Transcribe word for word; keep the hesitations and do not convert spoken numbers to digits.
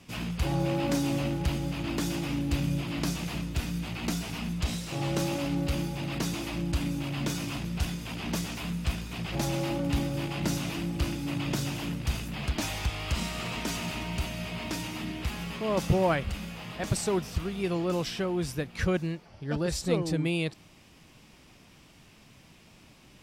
Oh boy, episode three of the little shows that couldn't. You're episode. listening to me. It's